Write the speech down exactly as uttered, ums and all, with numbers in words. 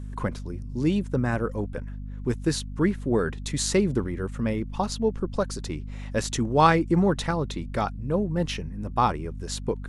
Consequently, leave the matter open, with this brief word to save the reader from a possible perplexity as to why immortality got no mention in the body of this book.